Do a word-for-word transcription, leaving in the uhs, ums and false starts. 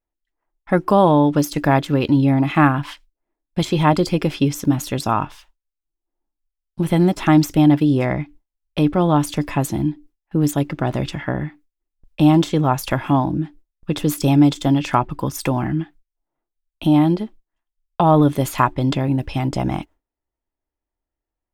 Her goal was to graduate in a year and a half, but she had to take a few semesters off. Within the time span of a year, April lost her cousin, who was like a brother to her, and she lost her home, which was damaged in a tropical storm. And all of this happened during the pandemic.